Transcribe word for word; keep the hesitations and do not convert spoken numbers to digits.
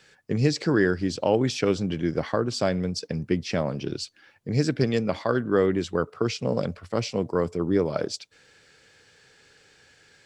In his career, he's always chosen to do the hard assignments and big challenges. In his opinion, the hard road is where personal and professional growth are realized.